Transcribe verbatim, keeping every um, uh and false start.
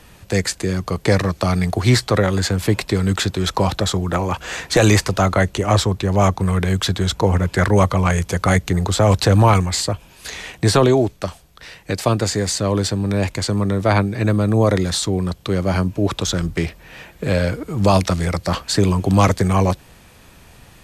tekstiä, joka kerrotaan niin kuin historiallisen fiktion yksityiskohtaisuudella. Siellä listataan kaikki asut ja vaakunoiden yksityiskohdat ja ruokalajit ja kaikki, niin kuin sä oot siellä maailmassa. Niin se oli uutta. Että fantasiassa oli semmoinen ehkä semmoinen vähän enemmän nuorille suunnattu ja vähän puhtoisempi eh, valtavirta silloin, kun Martin aloitti.